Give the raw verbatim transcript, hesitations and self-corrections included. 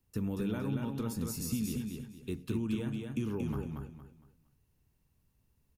Se modelaron otras en Sicilia, Etruria y Roma.